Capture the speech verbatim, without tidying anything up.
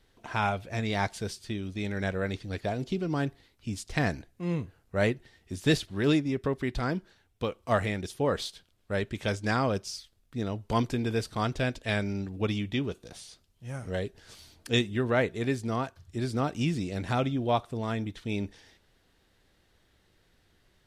have any access to the internet or anything like that. And keep in mind, he's ten, mm. right? Is this really the appropriate time? But our hand is forced, right? Because now it's, you know, bumped into this content, and what do you do with this? Yeah. Right? It, you're right. It is not, it is not easy. And how do you walk the line between